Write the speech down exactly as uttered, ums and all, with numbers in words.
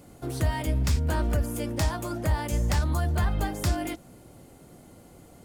Шарит, папа всегда в ударе, там мой папа все решит.